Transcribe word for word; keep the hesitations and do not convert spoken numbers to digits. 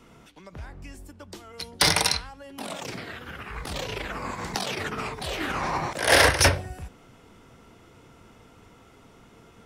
When my back is to the world, smiling when I'm